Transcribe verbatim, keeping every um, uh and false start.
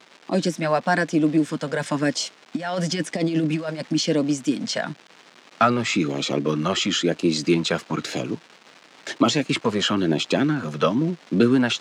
Ojciec miał aparat i lubił fotografować. Ja od dziecka nie lubiłam, jak mi się robi zdjęcia. A nosiłaś albo nosisz jakieś zdjęcia w portfelu? Masz jakieś powieszone na ścianach, w domu? Były na ścianach?